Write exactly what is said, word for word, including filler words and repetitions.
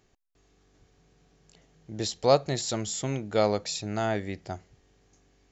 бесплатный samsung galaxy на авито